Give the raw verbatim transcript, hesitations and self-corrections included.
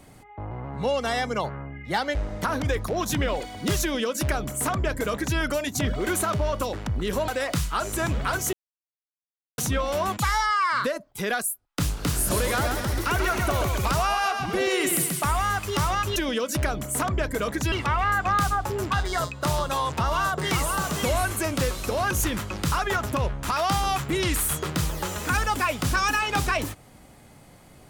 もう悩むのやめ。タフで高寿命、にじゅうよじかんさんびゃくろくじゅうごにちフルサポート。日本まで安全安心しようパワーで照らす。それがアリアントパワーピース。パワーピースにじゅうよじかんさんびゃくろくじゅうパワーパワーピース。アビオットのパワーピース。ド安全でド安心。アビオットパワーピース。買うのかい買わないのかい。